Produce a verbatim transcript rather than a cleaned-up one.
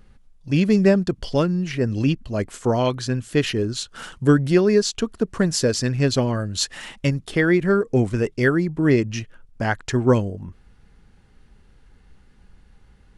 Leaving them to plunge and leap like frogs and fishes, Virgilius took the princess in his arms and carried her over the airy bridge back to Rome.